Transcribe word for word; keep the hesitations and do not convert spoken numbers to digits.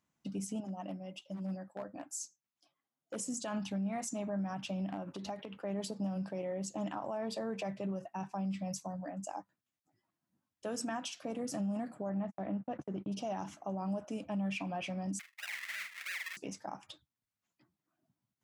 to be seen in that image in lunar coordinates. This is done through nearest neighbor matching of detected craters with known craters, and outliers are rejected with affine transform RANSAC. Those matched craters and lunar coordinates are input to the E K F along with the inertial measurements of the spacecraft.